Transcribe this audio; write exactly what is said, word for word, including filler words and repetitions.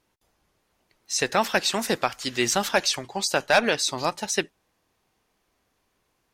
Cette infraction fait partie des infractions constatables sans interception.